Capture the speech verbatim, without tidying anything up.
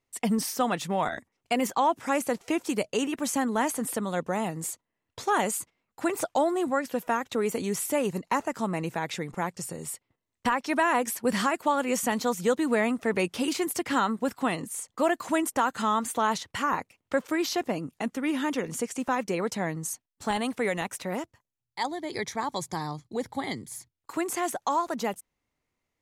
and so much more. And is all priced at fifty to eighty percent less than similar brands. Plus, Quince only works with factories that use safe and ethical manufacturing practices. Pack your bags with high-quality essentials you'll be wearing for vacations to come with Quince. Go to quince.com slash pack for free shipping and three sixty-five day returns. Planning for your next trip? Elevate your travel style with Quince. Quince has all the jets.